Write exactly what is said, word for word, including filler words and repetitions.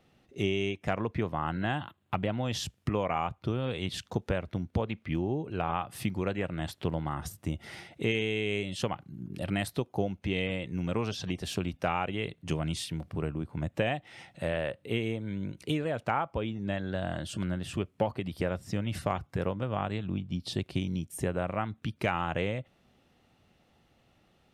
e Carlo Piovan abbiamo esplorato e scoperto un po' di più la figura di Ernesto Lomasti. E insomma, Ernesto compie numerose salite solitarie, giovanissimo pure lui come te, eh, e, e in realtà poi nel, insomma, nelle sue poche dichiarazioni fatte, robe varie, lui dice che inizia ad arrampicare